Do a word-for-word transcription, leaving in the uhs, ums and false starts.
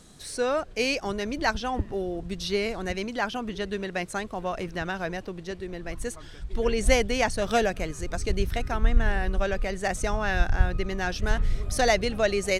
tout ça. Et on a mis de l'argent au budget. On avait mis de l'argent au budget deux mille vingt-cinq qu'on va évidemment remettre au budget deux mille vingt-six pour les aider à se relocaliser. Parce qu'il y a des frais quand même à une relocalisation, à un déménagement. Puis ça, la Ville va les aider.